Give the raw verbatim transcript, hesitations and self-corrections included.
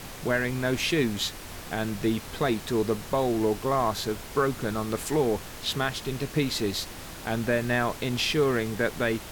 wearing no shoes, and the plate or the bowl or glass have broken on the floor, smashed into pieces, and they're now ensuring that they